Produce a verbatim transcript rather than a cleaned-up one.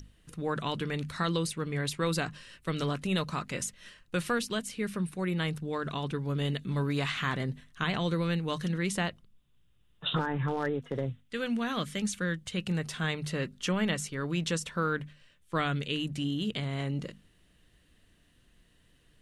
Ward Alderman Carlos Ramirez Rosa from the Latino Caucus. But first, let's hear from forty-ninth Ward Alderwoman Maria Hadden. Hi, Alderwoman. Welcome to Reset. Hi, how are you today? Doing well. Thanks for taking the time to join us here. We just heard from A D and